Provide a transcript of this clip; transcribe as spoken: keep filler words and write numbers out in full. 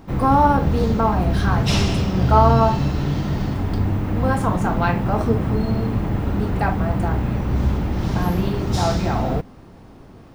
ก็บินบ่อยค่ะจริงๆก็เมื่อสองสามวันก็คือเพิ่งบินกลับมาจากปารีสแล้วเดี๋ยว